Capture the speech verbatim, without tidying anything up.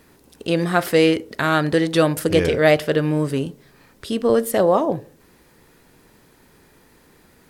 him have to um, do the jump, forget yeah. it right for the movie, people would say, wow.